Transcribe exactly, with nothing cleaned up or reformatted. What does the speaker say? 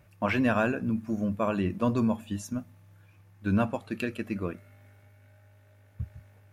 En général, nous pouvons parler d'endomorphisme de n'importe quelle catégorie.